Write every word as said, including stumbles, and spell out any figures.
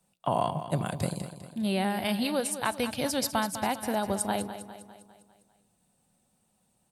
all, in my opinion. Yeah, and he was, I think his response back to that was like,